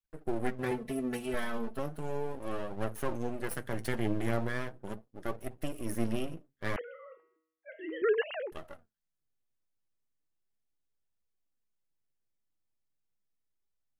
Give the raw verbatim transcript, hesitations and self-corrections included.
Covid nineteen नहीं आया होता तो वर्क फ्रॉम होम जैसा कल्चर इंडिया में बहुत मतलब इतनी इजीली पता।